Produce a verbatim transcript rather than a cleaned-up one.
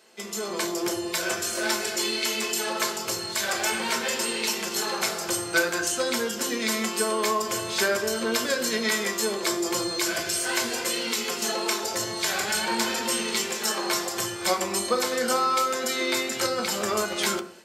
दर्शन दीजो शरण में लीजो हम बलिहारी कहाँ छुप